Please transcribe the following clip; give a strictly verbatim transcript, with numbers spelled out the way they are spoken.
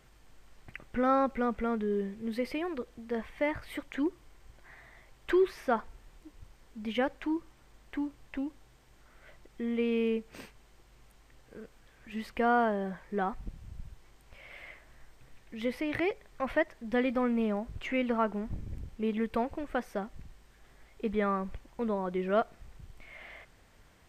plein, plein, plein de... Nous essayons de, de faire surtout tout ça. Déjà, tout, tout, tout. Les... Jusqu'à euh, là. J'essayerai, en fait, d'aller dans le néant, tuer le dragon. Mais le temps qu'on fasse ça, eh bien, on aura déjà